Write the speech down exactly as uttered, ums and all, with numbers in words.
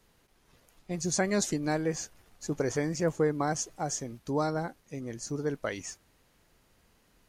En sus años finales, su presencia fue más acentuada en el sur del país.